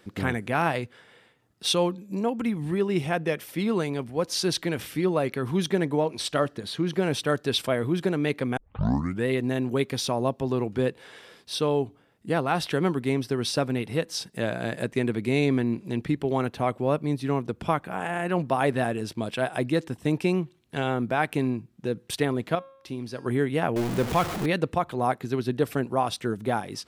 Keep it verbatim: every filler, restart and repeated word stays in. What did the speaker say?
kind of guy. So nobody really had that feeling of what's this going to feel like, or who's going to go out and start this? Who's going to start this fire? Who's going to make a mess today and then wake us all up a little bit? So, yeah, last year, I remember games, there were seven, eight hits uh, at the end of a game, and, and people want to talk, well, that means you don't have the puck. I, I don't buy that as much. I, I get the thinking. Um, back in the Stanley Cup teams that were here, yeah, well, the puck, we had the puck a lot because there was a different roster of guys.